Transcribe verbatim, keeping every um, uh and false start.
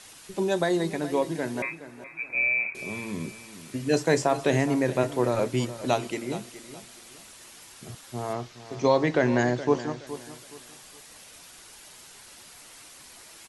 तुमने भाई वही कहना जॉब ही करना है। बिजनेस का हिसाब तो है नहीं मेरे पास थोड़ा अभी फिलहाल के लिए। हाँ, जॉब ही करना है सोच रहा हूँ।